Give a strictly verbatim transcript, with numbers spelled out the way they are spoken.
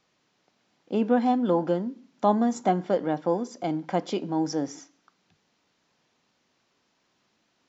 Abraham Logan, Thomas Stamford Raffles and Catchick Moses